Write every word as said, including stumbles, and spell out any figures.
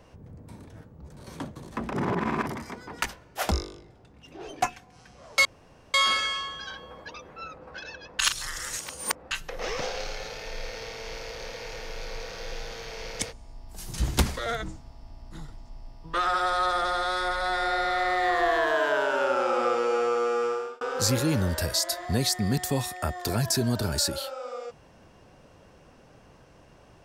Sirenentest. Nächsten Mittwoch ab dreizehn Uhr dreißig.